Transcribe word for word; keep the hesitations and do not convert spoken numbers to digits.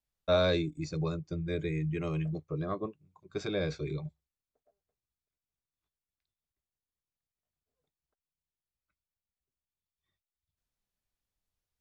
y, y se puede entender, eh, yo no veo ningún problema con, con que se lea eso, digamos.